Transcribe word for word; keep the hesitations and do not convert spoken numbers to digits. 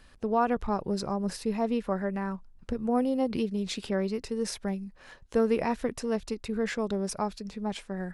The water pot was almost too heavy for her now, but morning and evening she carried it to the spring, though the effort to lift it to her shoulder was often too much for her.